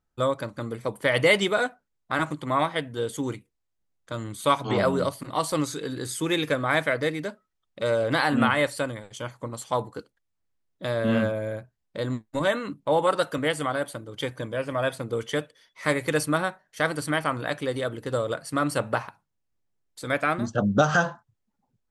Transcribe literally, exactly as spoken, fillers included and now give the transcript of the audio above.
لا هو كان كان بالحب في اعدادي بقى. انا كنت مع واحد سوري، كان صاحبي قوي امم. اصلا. اصلا الس- السوري اللي كان معايا في اعدادي ده آه نقل امم. معايا في ثانوي عشان احنا كنا اصحابه كده. امم. آه المهم هو برضك كان بيعزم عليا بسندوتشات، كان بيعزم عليا بسندوتشات حاجه كده اسمها، مش عارف انت سمعت عن الاكله دي قبل كده ولا لا، اسمها مسبحه. سمعت عنها؟ مسبحة؟